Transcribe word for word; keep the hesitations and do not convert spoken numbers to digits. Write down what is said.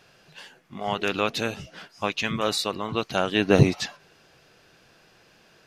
معادلات حاکم بر سالن را تغییر دهید.